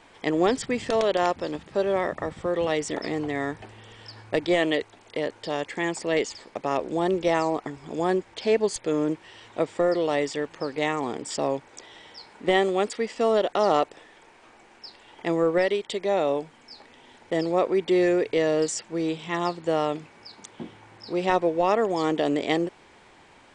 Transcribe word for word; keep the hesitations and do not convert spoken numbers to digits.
And once we fill it up and have put our, our fertilizer in there, again, it, it uh, translates about one gallon, one tablespoon of fertilizer per gallon. So then once we fill it up and we're ready to go, then what we do is we have the we have a water wand on the end.